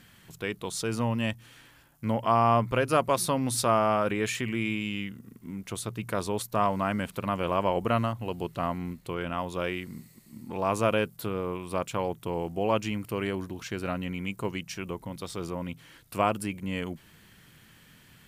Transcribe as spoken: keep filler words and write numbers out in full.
v tejto sezóne. No a pred zápasom sa riešili, čo sa týka zostav, najmä v Trnave ľavá obrana, lebo tam to je naozaj lazaret. Začalo to Boladžím, ktorý je už dlhšie zranený, Mikovič do konca sezóny, Tvardzik nie je